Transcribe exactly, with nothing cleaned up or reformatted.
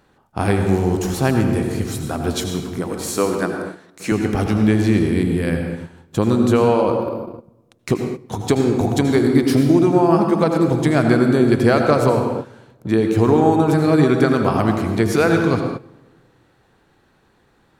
아이고 초삼인데 그게 무슨 남자친구 그게 어딨어. 그냥 귀엽게 봐주면 되지. 예. 저는 저 겨, 걱정 걱정되는 게 중고등학교까지는 걱정이 안 되는데 이제 대학 가서 이제 결혼을 생각하는 이럴 때는 마음이 굉장히 쓰라릴 것 같아요.